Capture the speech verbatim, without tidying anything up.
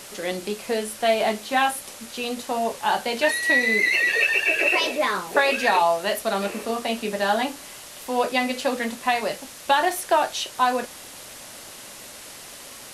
because they are just gentle, uh, they're just too fragile. Fragile, that's what I'm looking for, thank you, my darling, for younger children to play with. Butterscotch, I would